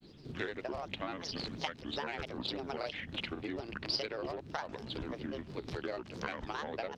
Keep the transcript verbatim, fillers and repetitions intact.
Very developed times to protect the society to review and consider all problems and review with regard to found all that